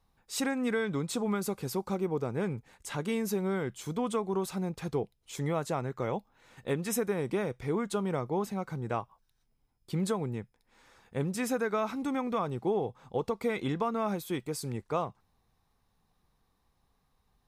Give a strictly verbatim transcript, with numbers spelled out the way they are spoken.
싫은 일을 눈치 보면서 계속하기보다는 자기 인생을 주도적으로 사는 태도 중요하지 않을까요? 엠지세대에게 배울 점이라고 생각합니다. 김정우님, 엠지세대가 한두 명도 아니고 어떻게 일반화할 수 있겠습니까?